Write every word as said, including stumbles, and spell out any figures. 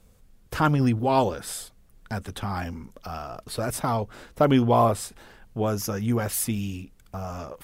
Tommy Lee Wallace at the time. Uh, so that's how Tommy Lee Wallace was a U S C uh,